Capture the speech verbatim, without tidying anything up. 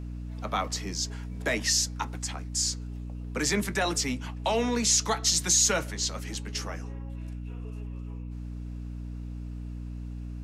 about his base appetites. But his infidelity only scratches the surface of his betrayal.